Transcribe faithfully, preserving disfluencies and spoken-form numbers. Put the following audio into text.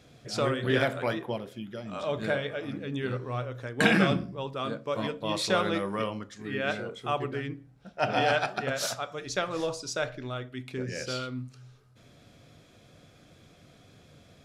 Sorry, we yeah, have played uh, quite a few games. Uh, okay, yeah. in Europe, right? Okay, well done, well done. Yeah. But Bar- you, you certainly, Real Madrid, yeah, yeah Aberdeen, yeah, yeah. But you certainly lost the second leg because. Yes. Um,